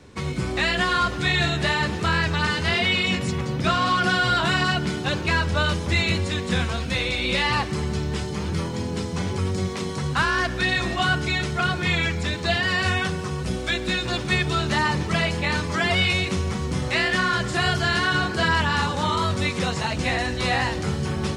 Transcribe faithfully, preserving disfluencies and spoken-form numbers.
And I feel that by my age, gonna have a cup of tea to turn on me, yeah. I've been walking from here to there, between the people that break and break, and I'll tell them that I won't because I can, yeah.